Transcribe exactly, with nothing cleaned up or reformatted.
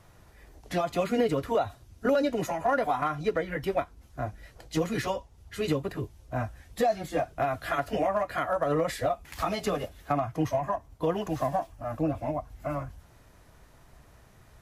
只要浇水能浇透啊。如果你种双行的话哈，一边一根底管啊，浇水少，水浇不透啊。这就是啊，看从网上看二班的老师他们教的，看吧，种双行，高中种双行啊，种的黄瓜啊。